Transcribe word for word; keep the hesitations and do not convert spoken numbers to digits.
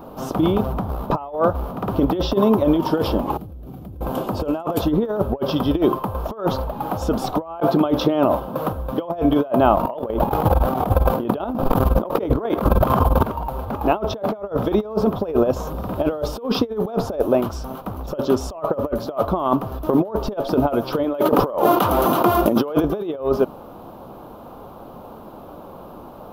speed, power, conditioning, and nutrition. So now that you're here, what should you do? First, subscribe to my channel. Go ahead and do that now. I'll wait. You done? Okay, great. Now check out our videos and playlists and our associated website links, such as soccer athletics dot com, for more tips on how to train like a pro. Enjoy the videos.